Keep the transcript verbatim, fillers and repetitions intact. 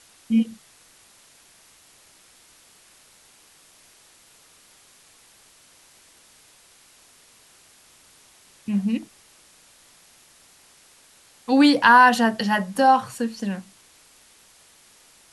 Mm. Mhm. Oui, ah, j'a- j'adore ce film.